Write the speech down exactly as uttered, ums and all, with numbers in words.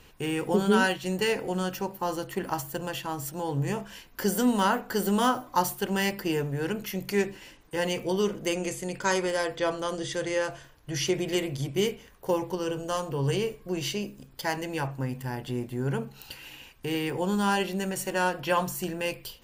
Ee, Hı onun hı. haricinde ona çok fazla tül astırma şansım olmuyor. Kızım var. Kızıma astırmaya kıyamıyorum. Çünkü yani olur dengesini kaybeder, camdan dışarıya düşebilir gibi korkularımdan dolayı bu işi kendim yapmayı tercih ediyorum. Ee, onun haricinde mesela cam silmek,